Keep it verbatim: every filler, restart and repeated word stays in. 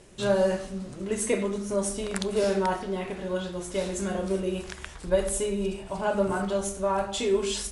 že v blízkej budúcnosti budeme mať nejaké príležitosti, aby sme robili veci ohľadom manželstva, či už s